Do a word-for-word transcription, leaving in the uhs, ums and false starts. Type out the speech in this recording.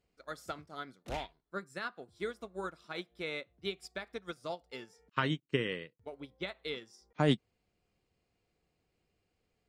are sometimes wrong. For example, here's the word haike. The expected result is haike. What we get is haike.